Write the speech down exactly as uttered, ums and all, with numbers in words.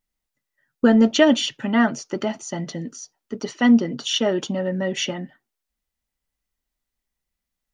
When the judge pronounced the death sentence, the defendant showed no emotion.